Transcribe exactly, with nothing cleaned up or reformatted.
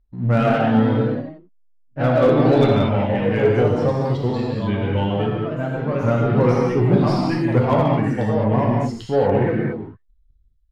Men jag kommer ihåg den här det är ensamt förstås att det är vanligt. Men det var en ovislig behandling av en mans kvarlevor.